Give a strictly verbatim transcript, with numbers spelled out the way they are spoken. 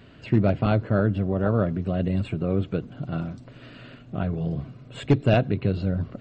three by five cards or whatever, I'd be glad to answer those, but uh, I will skip that because they're